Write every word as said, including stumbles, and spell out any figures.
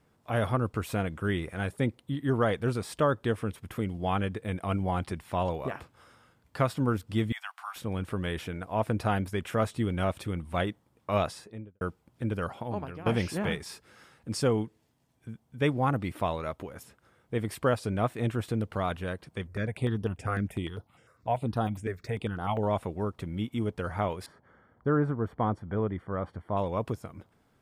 I one hundred percent agree. And I think you're right. There's a stark difference between wanted and unwanted follow-up. Yeah. Customers give you their personal information. Oftentimes they trust you enough to invite us into their into their home, oh their gosh, living yeah. space. And so they want to be followed up with. They've expressed enough interest in the project. They've dedicated their time to you. Oftentimes they've taken an hour off of work to meet you at their house. There is a responsibility for us to follow up with them.